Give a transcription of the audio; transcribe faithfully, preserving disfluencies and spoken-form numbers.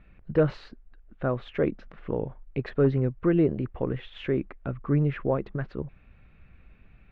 The dust fell straight to the floor, exposing a brilliantly polished streak of greenish-white metal.